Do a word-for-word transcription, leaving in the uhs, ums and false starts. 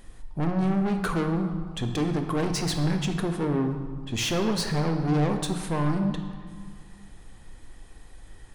When you recall to do the greatest magic of all, to show us how we are to find